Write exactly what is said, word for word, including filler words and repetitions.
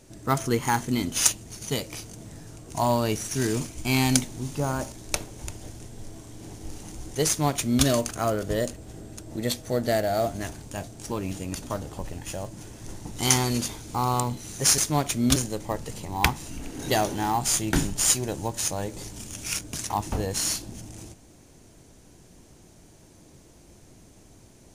roughly half an inch thick all the way through, and we got this much milk out of it. We just poured that out, and that, that floating thing is part of the coconut shell. And um, this is much this is the part that came off. Get out now so you can see what it looks like off this.